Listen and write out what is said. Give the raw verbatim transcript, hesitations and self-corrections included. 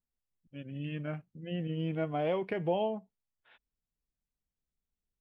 Menina, menina, mas é o que é bom.